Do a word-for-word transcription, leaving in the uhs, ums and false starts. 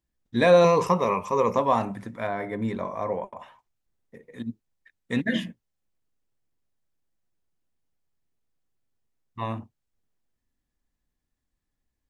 لا لا لا، الخضرة الخضرة طبعا بتبقى جميلة وأروع. ال- النشف. اه.